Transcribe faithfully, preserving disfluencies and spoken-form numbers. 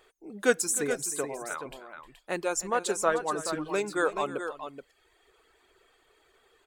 Good to see him still around. And as much as I wanted to linger on the...